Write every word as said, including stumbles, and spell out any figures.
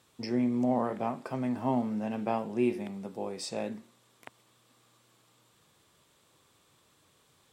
"Dream more about coming home than about leaving," the boy said.